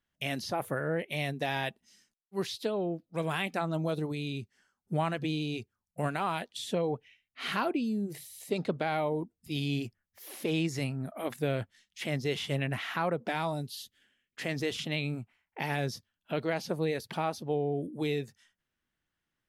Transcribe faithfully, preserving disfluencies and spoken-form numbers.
and suffer, and that we're still reliant on them whether we want to be or not. So how do you think about the phasing of the transition and how to balance transitioning as aggressively as possible with